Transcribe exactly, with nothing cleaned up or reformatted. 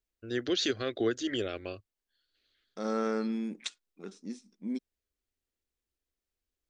你不喜欢国际米兰吗？嗯，